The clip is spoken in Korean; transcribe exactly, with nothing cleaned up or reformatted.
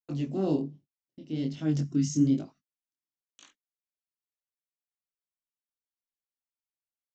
가지고 되게 잘 듣고 있습니다.